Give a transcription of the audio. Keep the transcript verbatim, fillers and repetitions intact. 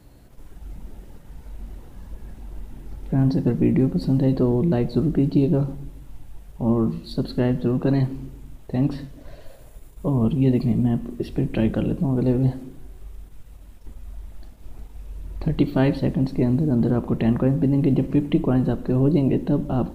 Friends, अगर video पसंद है तो लाइक ज़रूर कीजिएगा और सब्सक्राइब ज़रूर करें। थैंक्स। और ये देखें, मैं इस पर ट्राई कर लेता हूँ अगले में। थर्टी फाइव सेकंड्स के अंदर अंदर आपको टेन कॉइन्स मिलेंगे। जब फिफ्टी कॉइन्स आपके हो जाएंगे तब आप